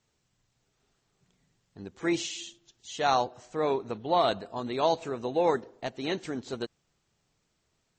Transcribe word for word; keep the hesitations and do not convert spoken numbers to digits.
And the priest shall throw the blood on the altar of the Lord at the entrance of the